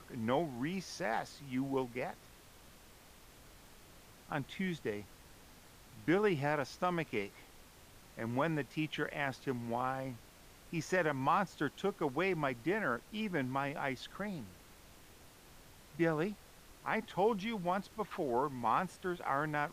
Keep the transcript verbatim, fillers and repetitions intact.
no recess you will get. On Tuesday, Billy had a stomach ache, and when the teacher asked him why, he said a monster took away my dinner, even my ice cream. Billy, I told you once before, monsters are not